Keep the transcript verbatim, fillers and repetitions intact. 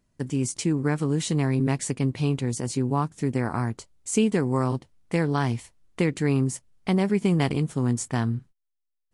of these two revolutionary Mexican painters as you walk through their art, see their world, their life, their dreams, and everything that influenced them.